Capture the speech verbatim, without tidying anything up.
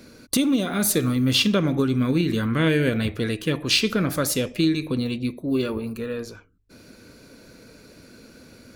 Timu ya Arsenal imeshinda magoli mawili ambayo yanaipelekea kushika nafasi ya pili kwenye ligi kuu ya Uingereza.